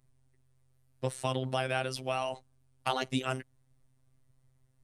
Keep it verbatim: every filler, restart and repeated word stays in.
befuddled by that as well. I like the under